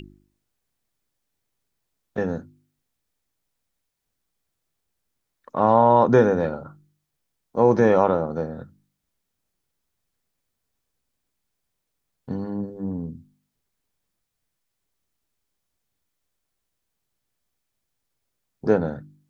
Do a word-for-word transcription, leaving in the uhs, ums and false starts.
네네. 아, 네네네. 어, 네, 알아요. 네. 음, 네네.